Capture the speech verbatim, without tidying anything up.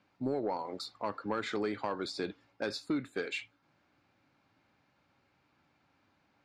Morwongs are commercially harvested as food fish.